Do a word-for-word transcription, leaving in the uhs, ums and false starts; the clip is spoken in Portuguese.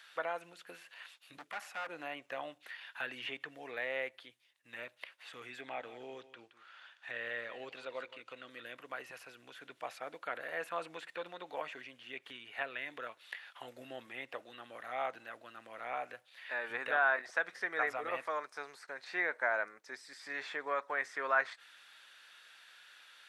as músicas do passado, né? Então, ali, Jeito Moleque, né? Sorriso Maroto, é, outras agora que, que eu não me lembro, mas essas músicas do passado, cara, é, são as músicas que todo mundo gosta hoje em dia, que relembra algum momento, algum namorado, né? Alguma namorada. É verdade. Então, sabe o que você me casamento. lembrou falando dessas músicas antigas, cara? Não sei se você chegou a conhecer o Last